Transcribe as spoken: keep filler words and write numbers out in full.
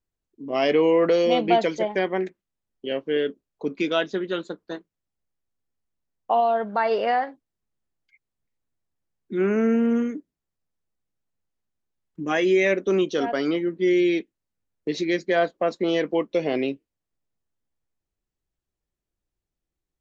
By road नहीं, भी बस चल से। सकते हैं अपन, या फिर खुद की कार से भी चल सकते हैं। और by air? Hmm by air तो नहीं चल क्या? पाएंगे, क्योंकि ऋषिकेश के आसपास कहीं एयरपोर्ट तो है नहीं।